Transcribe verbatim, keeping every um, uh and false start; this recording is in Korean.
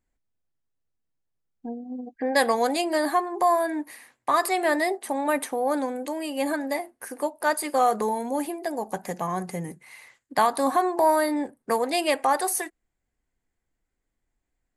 음, 근데 러닝은 한 번 빠지면은 정말 좋은 운동이긴 한데, 그것까지가 너무 힘든 것 같아, 나한테는. 나도 한 번 러닝에 빠졌을